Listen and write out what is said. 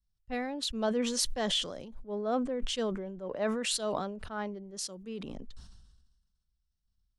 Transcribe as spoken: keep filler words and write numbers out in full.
Parents, mothers especially, will love their children though ever so unkind and disobedient.